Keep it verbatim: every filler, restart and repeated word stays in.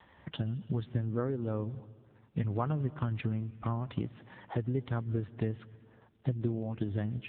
was then very low, and one of the conjuring parties had lit up this disc at the water's edge.